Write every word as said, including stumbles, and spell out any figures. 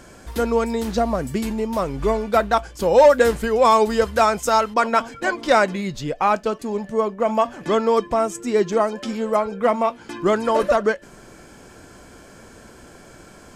No no ninja man, beanie man, ground gather. So all them feel one wave dance all banner. Them can't D J, auto-tune programmer. Run out pan stage, rank key, rank grammar. Run out a breath.